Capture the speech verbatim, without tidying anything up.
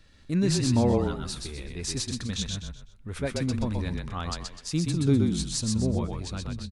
In this immoral atmosphere, the Assistant Commissioner, reflecting upon his enterprise, seemed to lose some more of his identity.